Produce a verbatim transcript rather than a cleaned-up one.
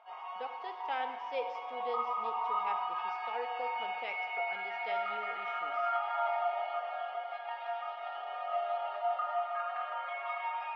Doctor Tan said students need to have the historical context to understand new issues.